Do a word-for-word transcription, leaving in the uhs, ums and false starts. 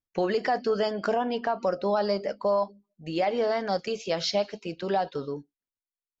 Publikatu den kronika Portugaleko Diario de Noticiasek titulatu du.